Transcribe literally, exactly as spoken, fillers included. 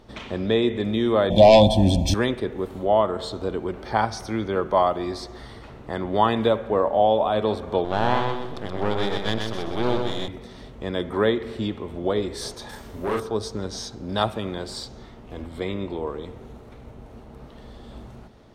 and made the new idolaters drink it with water so that it would pass through their bodies and wind up where all idols belong and where they eventually will be, in a great heap of waste, worthlessness, nothingness, and vainglory.